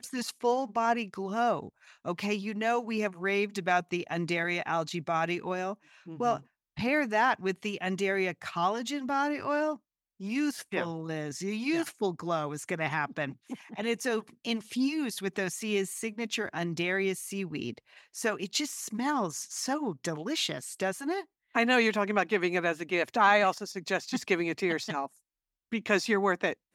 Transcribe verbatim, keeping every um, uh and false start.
this full body glow. Okay. You know, we have raved about the Undaria algae body oil. Mm-hmm. Well, pair that with the Undaria collagen body oil. Youthful, yeah. Liz. A youthful yeah. glow is going to happen. And it's uh, infused with Osea's signature Undaria seaweed. So it just smells so delicious, doesn't it? I know you're talking about giving it as a gift. I also suggest just giving it to yourself because you're worth it.